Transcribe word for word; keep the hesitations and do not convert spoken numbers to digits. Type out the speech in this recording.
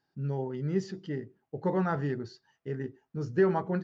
no início, que o coronavírus ele nos deu uma,